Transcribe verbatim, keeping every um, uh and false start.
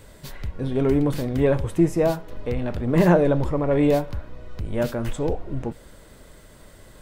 Eso ya lo vimos en Liga de la Justicia, en la primera de la Mujer Maravilla, y ya alcanzó un poco.